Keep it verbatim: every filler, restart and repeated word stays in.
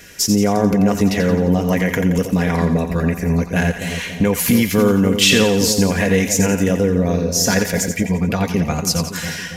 It's in the arm, but nothing terrible. Not like I couldn't lift my arm up or anything like that. No fever, no chills, no headaches, none of the other uh, side effects that people have been talking about. So